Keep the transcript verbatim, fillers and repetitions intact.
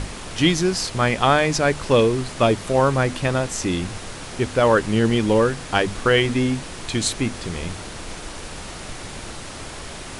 Jesus, my eyes I close, thy form I cannot see. If thou art near me, Lord, I pray thee to speak to me.